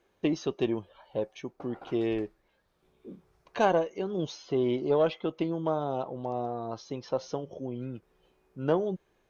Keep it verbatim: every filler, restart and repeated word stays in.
sei se eu teria um réptil, porque, cara, eu não sei. Eu acho que eu tenho uma, uma sensação ruim. Não